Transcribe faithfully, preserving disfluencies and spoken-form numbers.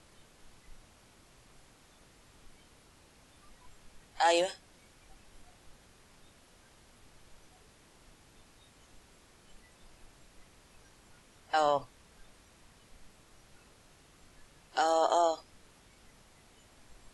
ايوه. اه اه اه